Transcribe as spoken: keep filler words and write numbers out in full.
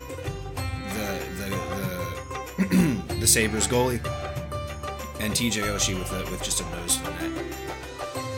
the the the, the Sabres goalie, and T J Oshie with a, with just a nose for the net.